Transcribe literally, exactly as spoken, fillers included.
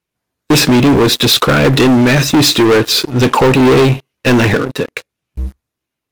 This meeting was described in Matthew Stewart's "The Courtier and the Heretic".